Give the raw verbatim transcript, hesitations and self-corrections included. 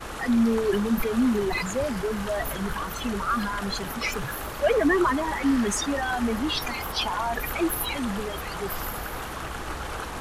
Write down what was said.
أنه المنتمين للأحزاب والمتعاطفين معها ما شاركوش فيها، وإنما معناها أن المسيرة ما هيش تحت شعار أي حزب من الأحزاب.